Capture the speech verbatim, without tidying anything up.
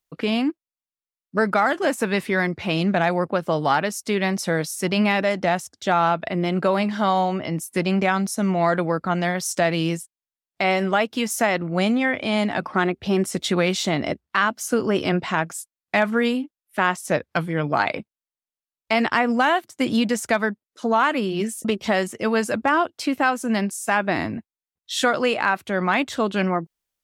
looking, regardless of if you're in pain, but I work with a lot of students who are sitting at a desk job and then going home and sitting down some more to work on their studies. And like you said, when you're in a chronic pain situation, it absolutely impacts every facet of your life. And I loved that you discovered Pilates because it was about two thousand seven, shortly after my children were